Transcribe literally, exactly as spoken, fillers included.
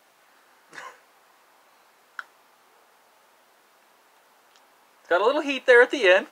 Got a little heat there at the end.